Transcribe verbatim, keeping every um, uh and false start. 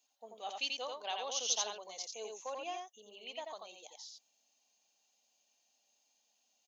Junto a Fito grabó sus álbumes Euforia y Mi vida con ellas.